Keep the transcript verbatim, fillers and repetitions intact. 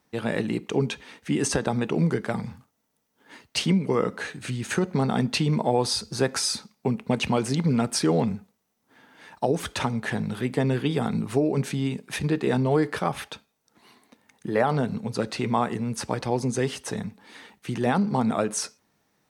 erlebt und wie ist er damit umgegangen? Teamwork, wie führt man ein Team aus sechs und manchmal sieben Nationen? Auftanken, regenerieren, wo und wie findet er neue Kraft? Lernen, unser Thema in zweitausendsechzehn. Wie lernt man als